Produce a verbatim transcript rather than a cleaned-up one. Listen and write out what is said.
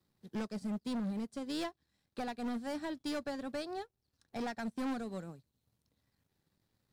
lo que sentimos en este día que la que nos deja el tío Pedro Peña en la canción Oro Boroy.